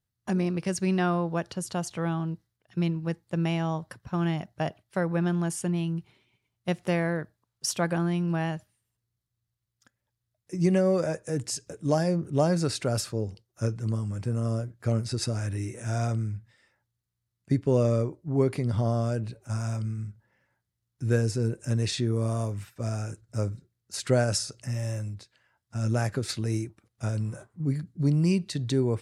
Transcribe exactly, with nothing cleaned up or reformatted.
I mean, because we know what testosterone, I mean, with the male component, but for women listening, if they're struggling with, you know, it's life, lives are stressful at the moment in our current society. Um, people are working hard. Um, there's a, an issue of uh, of stress and uh, lack of sleep, and we we need to do a